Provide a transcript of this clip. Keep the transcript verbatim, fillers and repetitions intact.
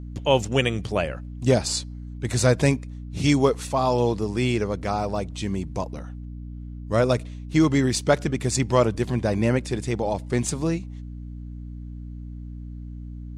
of winning player. Yes, because I think he would follow the lead of a guy like Jimmy Butler, right? Like, he would be respected because he brought a different dynamic to the table offensively.